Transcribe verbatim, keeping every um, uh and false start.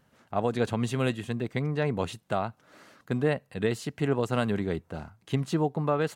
아버지가 점심을 해주시는데 굉장히 멋있다. 근데 레시피를 벗어난 요리가 있다. 김치볶음밥에